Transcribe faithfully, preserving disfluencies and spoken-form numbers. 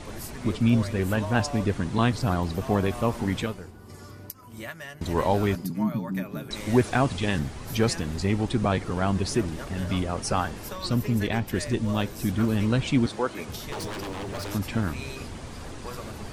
which means they led vastly different lifestyles before they fell for each other. Yeah, man. We're always uh, tomorrow I work at eleven. Without Jen, Justin is able to bike around the city and be outside, something the actress didn't like to do unless she was working. On term.